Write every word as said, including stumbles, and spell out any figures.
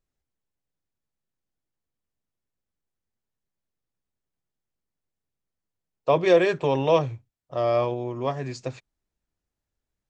طب يا ريت والله، آه والواحد يستفيد.